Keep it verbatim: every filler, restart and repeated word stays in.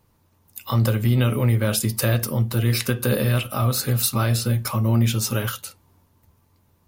An der Wiener Universität unterrichtete er aushilfsweise Kanonisches Recht.